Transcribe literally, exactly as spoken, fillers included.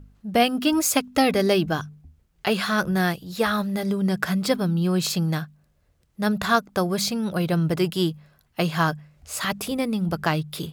ꯕꯦꯡꯀꯤꯡ ꯁꯦꯛꯇꯔꯗ ꯂꯩꯕ ꯑꯩꯍꯥꯛꯅ ꯌꯥꯝꯅ ꯂꯨꯅ ꯈꯟꯖꯕ ꯃꯤꯑꯣꯏꯁꯤꯡꯅ ꯅꯝꯊꯥꯛ ꯇꯧꯕꯁꯤꯡ ꯑꯣꯏꯔꯝꯕꯗꯒꯤ ꯑꯩꯍꯥꯛ ꯁꯥꯊꯤꯅ ꯅꯤꯡꯕ ꯀꯥꯏꯈꯤ ꯫